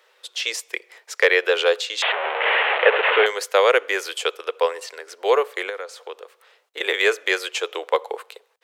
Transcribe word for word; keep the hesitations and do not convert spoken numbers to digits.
чистый, скорее даже очищенный. Это стоимость товара без учета дополнительных сборов или расходов, или вес без учета упаковки.